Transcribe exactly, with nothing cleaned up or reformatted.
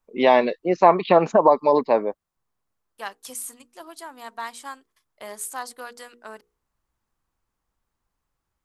Yani insan bir kendine bakmalı tabii. Ya kesinlikle hocam, ya ben şu an e, staj gördüğüm